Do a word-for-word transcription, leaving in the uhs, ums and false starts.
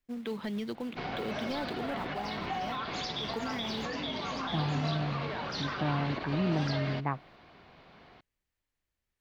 Tôi hình như tôi cũng tôi, tôi nhớ tôi cũng có đọc qua vậy á, tôi cũng hay. À, trời, kiểu như mình đọc